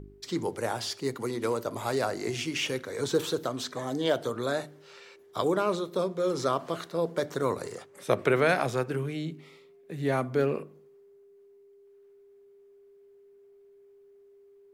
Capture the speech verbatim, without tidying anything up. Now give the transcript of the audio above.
obrázky, jak oni jdou a tam hajá Ježíšek a Josef se tam sklání a tohle. A u nás do toho byl zápach toho petroleje. Za prvé a za druhý já byl